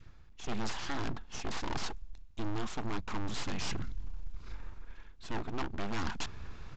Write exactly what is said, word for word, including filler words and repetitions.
She has had, she thought, enough of my conversation. So it could not be that.